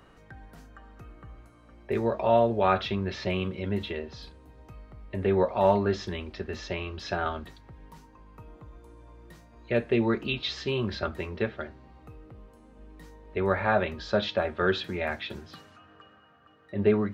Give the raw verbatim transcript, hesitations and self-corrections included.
They were all watching the same images, and they were all listening to the same sound. Yet they were each seeing something different. They were having such diverse reactions, and they were